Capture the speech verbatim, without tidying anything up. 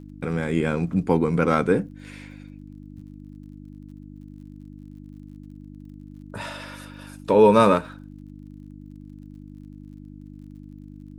ahí un, un poco, en verdad, ¿eh? Todo o nada.